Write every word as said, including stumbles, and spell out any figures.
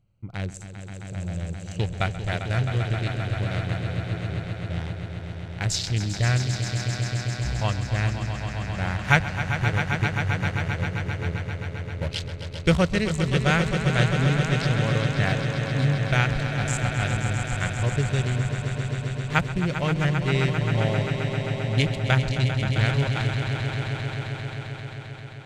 از صحبت کردن یادگیری کنم، از شنیدن، خواندن و حتی باشد. به خاطر ضد وقت مجبوریم که شما را در این بخش از سفرمون تنها بذاریم. هفته آینده ما یک بخش دیگر رو